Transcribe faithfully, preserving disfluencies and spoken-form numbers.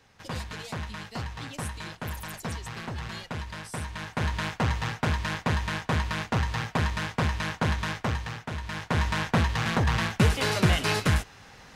Creatividad y estilo.